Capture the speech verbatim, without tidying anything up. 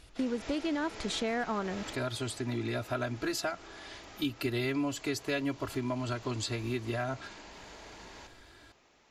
He was big enough to share honor. Hay que dar sostenibilidad a la empresa y creemos que este año por fin vamos a conseguir ya